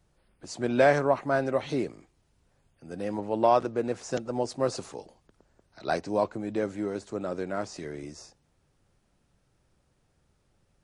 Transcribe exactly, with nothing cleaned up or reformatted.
Bismillahir Rahmanir Rahim. In the name of Allah, the Beneficent, the Most Merciful. I'd like to welcome you, dear viewers, to another in our series,